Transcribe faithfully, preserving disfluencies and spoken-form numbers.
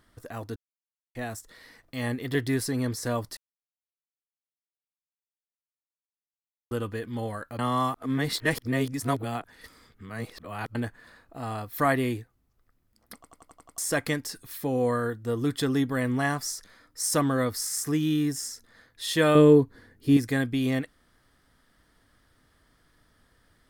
without the cast and introducing himself to a little bit more. Uh, uh, Friday second for the Lucha Libre and Laughs Summer of Sleaze show. He's going to be in